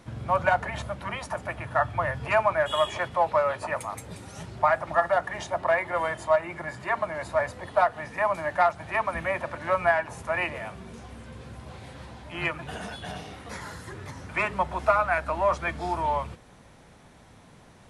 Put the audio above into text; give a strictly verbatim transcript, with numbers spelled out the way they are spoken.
Но для Кришна-туристов, таких как мы, демоны — это вообще топовая тема. Поэтому, когда Кришна проигрывает свои игры с демонами, свои спектакли с демонами, каждый демон имеет определенное олицетворение. И ведьма Путана — это ложный гуру.